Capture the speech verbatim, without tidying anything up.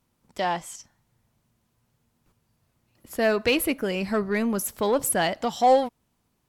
Dust. So basically, her room was full of soot. The whole